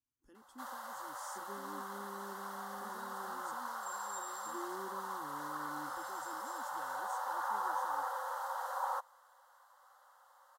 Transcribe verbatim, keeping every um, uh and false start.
Pen two thousand seven. Because in those days, I think it's like